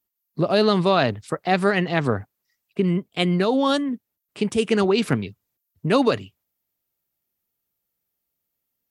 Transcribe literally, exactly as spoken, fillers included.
L'olam va'ed, forever and ever. You can, and no one can take it away from you. Nobody.